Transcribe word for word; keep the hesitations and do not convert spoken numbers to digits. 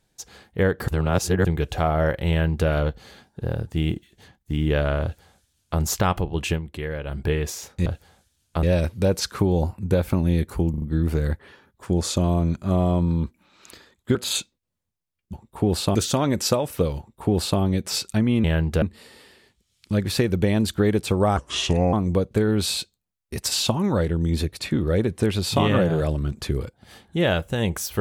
Eric Kerner guitar, and uh, uh, the the uh, unstoppable Jim Garrett on bass. Uh, on- yeah, that's cool. Definitely a cool groove there. Cool song. Um, good, cool song. The song itself, though, cool song. It's, I mean, and uh, like you say, the band's great. It's a rock song, but there's, it's songwriter music too, right? It, there's a songwriter yeah. element to it. Yeah, thanks for